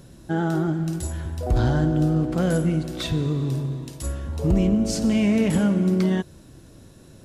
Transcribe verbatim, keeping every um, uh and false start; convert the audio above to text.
ഞാൻ അനുഭവിച്ചു നിൻ സ്നേഹം ഞാൻ